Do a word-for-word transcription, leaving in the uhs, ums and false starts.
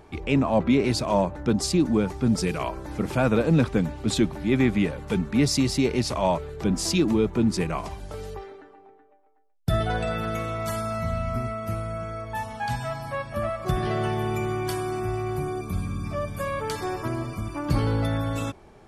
N A B S A punt co punt z a. Vir verdere inligting besoek w w w punt b c c s a punt co punt z a.